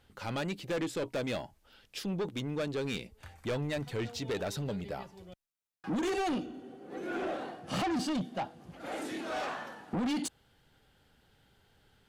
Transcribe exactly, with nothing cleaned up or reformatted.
가만히 기다릴 수 없다며 충북 민관정이 역량 결집에 나선 겁니다. 우리는 할 수 있다. 우리